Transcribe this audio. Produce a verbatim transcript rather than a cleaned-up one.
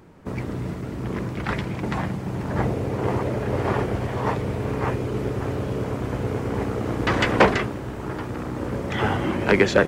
I guess I